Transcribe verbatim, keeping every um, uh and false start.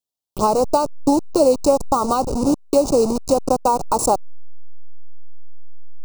भारतात खूप तरेचे फामाद नृत्य शैलीचे प्रकार आसात.